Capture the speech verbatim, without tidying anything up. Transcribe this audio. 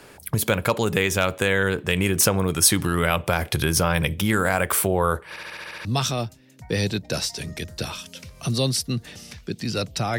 We spent a couple of days out there. They needed someone with a Subaru Outback to design a gear attic for. Macher, wer hätte das denn gedacht? Ansonsten wird dieser Tag